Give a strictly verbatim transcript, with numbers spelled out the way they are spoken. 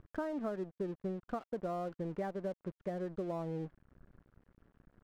Kind-hearted citizens caught the dogs and gathered up the scattered belongings.